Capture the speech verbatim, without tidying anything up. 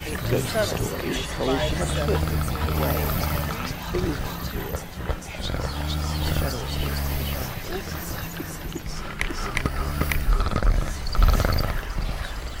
Ghost stories told from a clip away through